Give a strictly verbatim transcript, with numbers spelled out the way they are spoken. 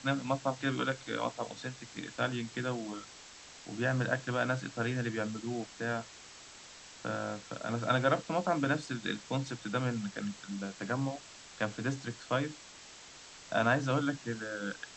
ن مطعم كده بيقول لك مطعم authentic إيطاليان كده و وبيعمل أكل بقى ناس إيطاليين اللي بيعملوه وبتاع. ف فأنا أنا جرّبت مطعم بنفس ال الconcept ده من كان في التجمُّع، كان في district five. أنا عايز أقول لك ال